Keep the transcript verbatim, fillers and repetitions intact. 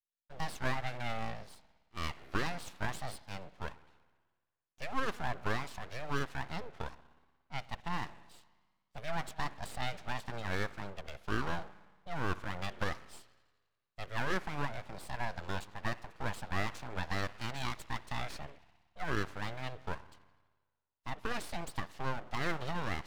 This writing is uh, brace versus input. Do you want for a brace or do you want for input? It depends. If you expect the sage wisdom you're offering to be followed, you're offering a brace. If you're offering what you consider the most productive course of action without any expectation, you're offering input. A brace seems to flow downhill after